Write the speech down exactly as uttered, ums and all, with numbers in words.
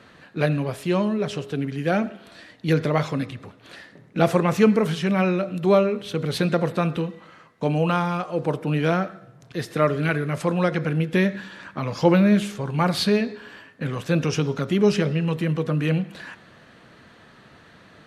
la innovación, la sostenibilidad y el trabajo en equipo. La formación profesional dual se presenta, por tanto, como una oportunidad extraordinaria, una fórmula que permite a los jóvenes formarse en los centros educativos y al mismo tiempo también